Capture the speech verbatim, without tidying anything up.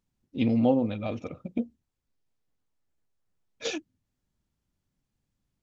in un modo o nell'altro.